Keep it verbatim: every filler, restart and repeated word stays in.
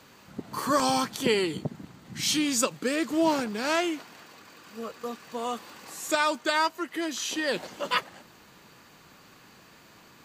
Crocky! She's a big one, eh? What the fuck? South Africa shit!